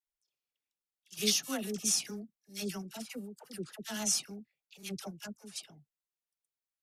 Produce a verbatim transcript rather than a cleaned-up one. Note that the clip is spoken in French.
Il échoue à l'audition, n'ayant pas fait beaucoup de préparation et n'étant pas confiant.